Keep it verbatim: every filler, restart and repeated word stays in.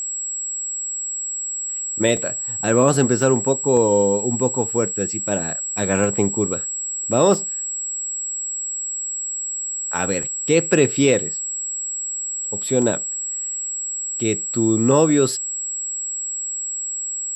Meta. A ver, vamos a empezar un poco, un poco fuerte, así para agarrarte en curva. Vamos. A ver, ¿qué prefieres? Opción A, que tu novio